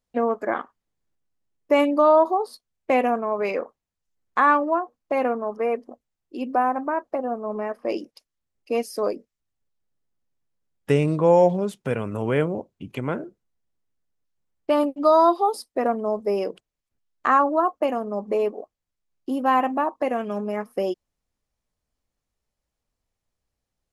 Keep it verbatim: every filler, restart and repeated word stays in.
Otra. Tengo ojos, pero no veo. Agua, pero no bebo. Y barba, pero no me afeito. ¿Qué soy? Tengo ojos, pero no veo. ¿Y qué más? Tengo ojos, pero no veo. Agua, pero no bebo. Y barba, pero no me afeito.